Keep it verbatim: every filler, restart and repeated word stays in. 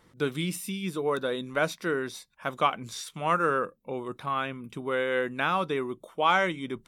the V Cs or the investors have gotten smarter over time to where now they require you to